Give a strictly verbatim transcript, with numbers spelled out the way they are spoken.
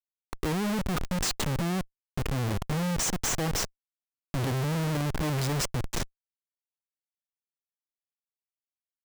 all the quest to be between the dream success and a new life existence.